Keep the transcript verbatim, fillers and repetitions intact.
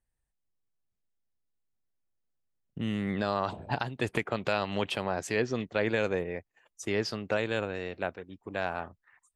Mm, no, antes te contaba mucho más. Si ves un tráiler de, si ves un tráiler de la película